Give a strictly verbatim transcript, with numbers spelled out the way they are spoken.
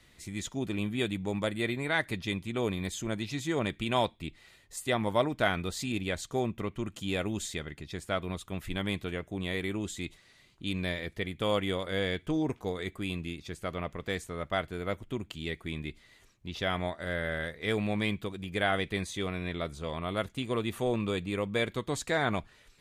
Si discute l'invio di bombardieri in Iraq, Gentiloni nessuna decisione, Pinotti stiamo valutando, Siria scontro Turchia-Russia perché c'è stato uno sconfinamento di alcuni aerei russi in eh, territorio eh, turco e quindi c'è stata una protesta da parte della Turchia e quindi diciamo eh, è un momento di grave tensione nella zona. L'articolo di fondo è di Roberto Toscano.